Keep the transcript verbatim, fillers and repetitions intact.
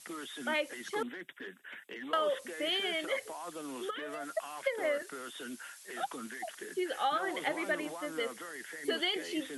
person like, is convicted. In most oh, cases, a pardon was given after a person is convicted. She's all in everybody's business. So then she